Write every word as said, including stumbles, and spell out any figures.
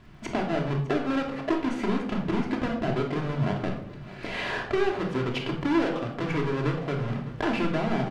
Ага, в купе с резким приступом поветряной нервы. Плохо, девочки, плохо, пожалела Верховная. Ожидала.